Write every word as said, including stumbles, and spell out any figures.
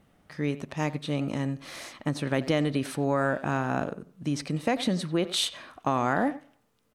create the packaging and, and sort of identity for uh, these confections, which are